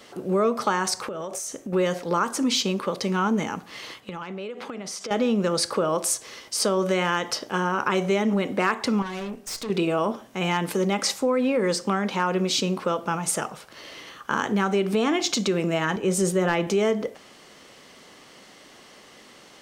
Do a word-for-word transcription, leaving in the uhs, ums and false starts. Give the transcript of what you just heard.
world-class quilts with lots of machine quilting on them. You know, I made a point of studying those quilts so that uh, I then went back to my studio and for the next four years learned how to machine quilt by myself. Uh, now the advantage to doing that is, is that I did